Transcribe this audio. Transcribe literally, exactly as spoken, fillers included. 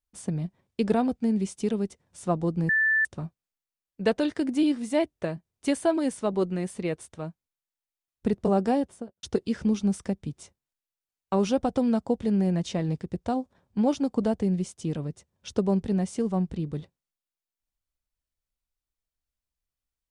и грамотно инвестировать свободные средства. Да только где их взять-то, те самые свободные средства? Предполагается, что их нужно скопить. А уже потом накопленный начальный капитал можно куда-то инвестировать, чтобы он приносил вам прибыль.